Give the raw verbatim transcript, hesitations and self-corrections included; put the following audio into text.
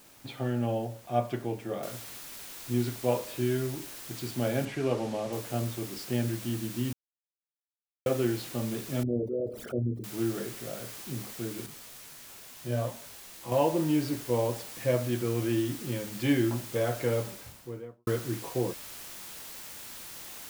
internal optical drive. Music Vault two, which is my entry-level model, comes with a standard D V D. The others from the Emerald F come with the Blu-ray drive included. Now, all the Music Vaults have the ability and do back up whatever it records.